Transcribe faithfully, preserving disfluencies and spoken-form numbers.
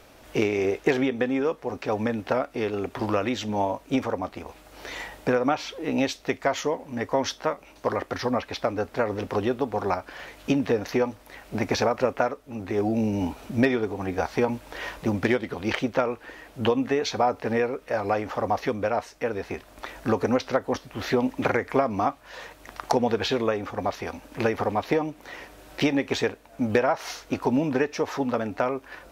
eh, es bienvenido porque aumenta el pluralismo informativo. Pero además, en este caso, me consta, por las personas que están detrás del proyecto, por la intención de que se va a tratar de un medio de comunicación, de un periódico digital, donde se va a tener la información veraz, es decir, lo que nuestra Constitución reclama como debe ser la información. La información tiene que ser veraz y como un derecho fundamental